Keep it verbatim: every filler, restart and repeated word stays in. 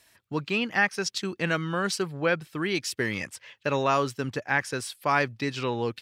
will gain access to an immersive Web three experience that allows them to access five digital locations